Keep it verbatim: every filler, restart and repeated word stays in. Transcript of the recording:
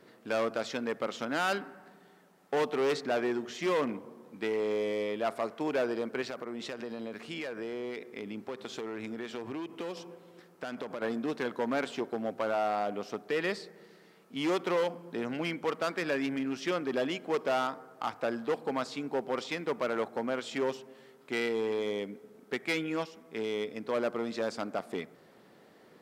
la dotación de personal, otro es la deducción de la factura de la empresa provincial de la energía del impuesto sobre los ingresos brutos, tanto para la industria del comercio como para los hoteles. Y otro de los muy importantes es la disminución de la alícuota hasta el dos coma cinco por ciento para los comercios que, pequeños eh, en toda la provincia de Santa Fe.